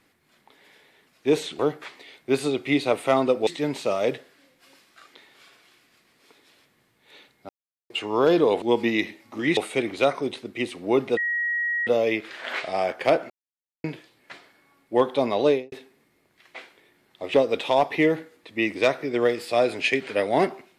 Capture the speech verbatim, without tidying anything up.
This, this is a piece I've found that was inside. It's right over. Will be greased. Will fit exactly to the piece of wood that I uh, cut and worked on the lathe. I've got the top here to be exactly the right size and shape that I want.